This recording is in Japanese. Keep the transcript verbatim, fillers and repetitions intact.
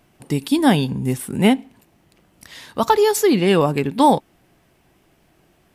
できないんですね。わかりやすい例を挙げると、